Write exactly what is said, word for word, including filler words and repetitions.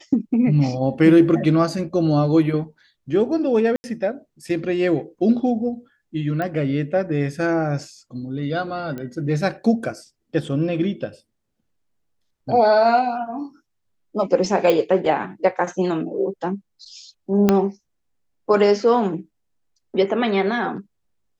No, pero ¿y por qué no hacen como hago yo? Yo cuando voy a visitar siempre llevo un jugo y unas galletas de esas, ¿cómo le llama? De esas de esas cucas, que son negritas. Ah, no, pero esas galletas ya, ya casi no me gustan. No, por eso yo esta mañana